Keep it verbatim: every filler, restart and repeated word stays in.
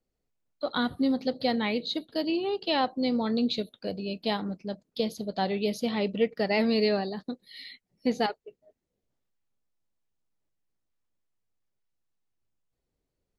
तो आपने मतलब क्या नाइट शिफ्ट करी है कि आपने मॉर्निंग शिफ्ट करी है, क्या मतलब कैसे बता रहे हो, जैसे हाइब्रिड करा है मेरे वाला हिसाब से?